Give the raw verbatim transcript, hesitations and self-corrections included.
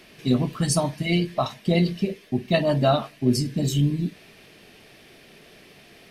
est représenté par quelque au Canada, aux États-Unis.